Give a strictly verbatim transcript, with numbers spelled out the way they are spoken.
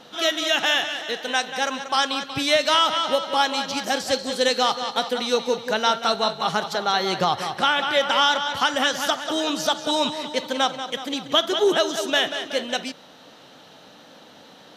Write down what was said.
के लिए है। इतना गर्म पानी पिएगा, वो पानी जिधर से गुजरेगा अतड़ियों को गलाता हुआ बाहर चला आएगा। कांटेदार फल है ज़क़ूम, ज़क़ूम इतना इतनी बदबू है उसमें कि नबी